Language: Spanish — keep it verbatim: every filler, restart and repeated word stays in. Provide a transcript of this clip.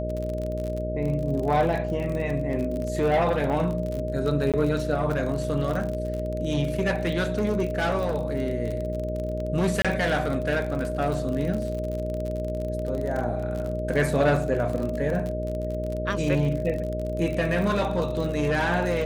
Sí, igual aquí en, en, en Ciudad Obregón, es donde vivo yo, Ciudad Obregón, Sonora. Y fíjate, yo estoy ubicado eh, muy cerca de la frontera con Estados Unidos. Estoy a tres horas de la frontera. Ah, y, sí. te, y tenemos la oportunidad de,